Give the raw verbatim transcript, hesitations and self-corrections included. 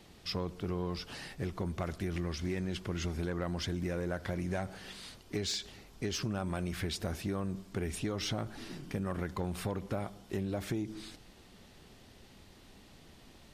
nosotros, el compartir los bienes, por eso celebramos el Día de la Caridad. Es, es una manifestación preciosa que nos reconforta en la fe.